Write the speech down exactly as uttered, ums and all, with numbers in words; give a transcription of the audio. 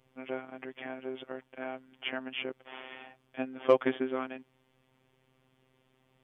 Canada under Canada's or, um, chairmanship, and the focus is on